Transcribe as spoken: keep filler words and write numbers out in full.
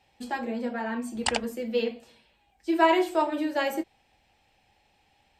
no Instagram, já vai lá me seguir pra você ver de várias formas de usar esse